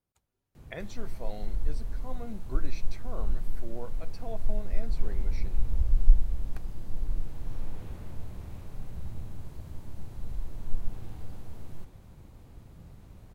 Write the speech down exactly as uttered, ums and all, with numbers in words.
Answer phone is a common British term for a telephone answering machine.